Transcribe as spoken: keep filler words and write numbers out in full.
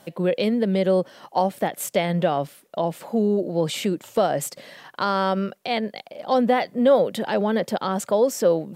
Like we're in the middle of that standoff of who will shoot first. Um, and on that note, I wanted to ask also,